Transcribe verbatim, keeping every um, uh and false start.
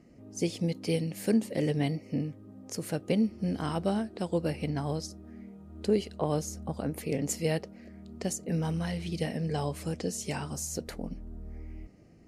sich mit den fünf Elementen zu verbinden, aber darüber hinaus durchaus auch empfehlenswert, das immer mal wieder im Laufe des Jahres zu tun.